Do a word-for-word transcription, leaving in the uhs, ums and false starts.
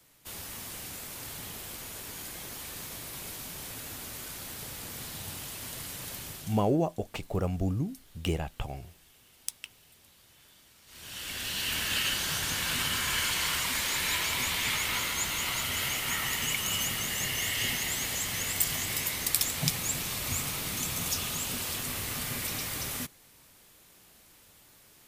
Maua okekorambulu gi ratong'.